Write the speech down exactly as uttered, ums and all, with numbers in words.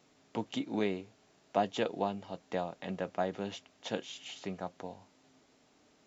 Bukit Way BudgetOne Hotel and the Bible Church Singapore